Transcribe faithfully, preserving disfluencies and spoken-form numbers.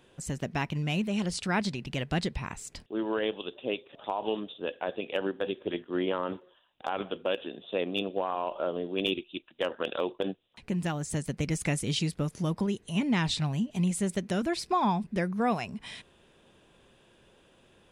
says that back in May, they had a strategy to get a budget passed. We were able to take problems that I think everybody could agree on out of the budget and say, meanwhile, I mean, we need to keep the government open. Gonzalez says that they discuss issues both locally and nationally, and he says that though they're small, they're growing.